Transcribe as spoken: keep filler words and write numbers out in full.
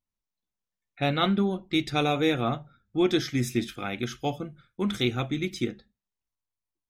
Hernando de Talavera wurde schließlich freigesprochen und rehabilitiert.